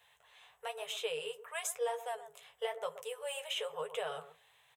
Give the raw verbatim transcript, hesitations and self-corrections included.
mà nhạc sĩ Chris Latham là tổng chỉ huy với sự hỗ trợ.